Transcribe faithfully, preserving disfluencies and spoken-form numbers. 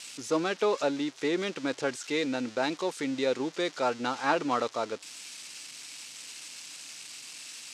Zomato ಅಲ್ಲಿ payment ಮೆಥಡ್ಸ್ಗೆ ನನ್ನ bank of India RuPay ಕಾರ್ಡ್ನ ಆ್ಯಡ್ ಮಾಡೋಕ್ಕಾಗತ್ತಾ?